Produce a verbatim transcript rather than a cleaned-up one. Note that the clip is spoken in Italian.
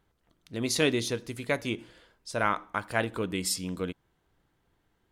L'emissione dei certificati sarà a carico dei singoli.